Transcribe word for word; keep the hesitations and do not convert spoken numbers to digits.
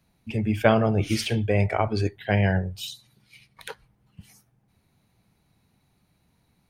It can be found on the eastern bank opposite Cairns.